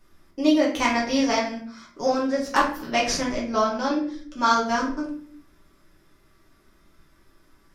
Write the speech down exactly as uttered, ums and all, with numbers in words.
Nigel Kennedy seinen Wohnsitz abwechselnd in London, Malvern und